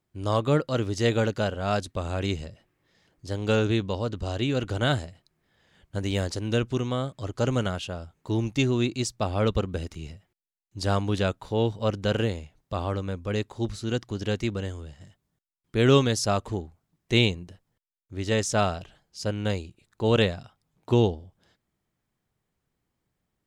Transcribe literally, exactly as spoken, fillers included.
نوگڑھ اور وجے گڑھ کا راج پہاڑی ہے، جنگل بھی بہت بھاری اور گھنا ہے۔ ندیاں چندر پورما اور کرمناشا گھومتی ہوئی اس پہاڑوں پر بہتی ہے۔ جامبوجا کھوہ اور درے پہاڑوں میں بڑے خوبصورت قدرتی بنے ہوئے ہیں۔ پیڑوں میں ساکھو، تیند، وجے سار، سنئی، کوریا، گو،